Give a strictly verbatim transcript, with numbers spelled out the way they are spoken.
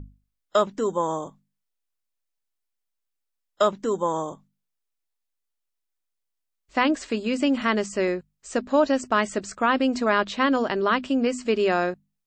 Obtuvo. Obtuvo. Thanks for using Hanasu. Support us by subscribing to our channel and liking this video.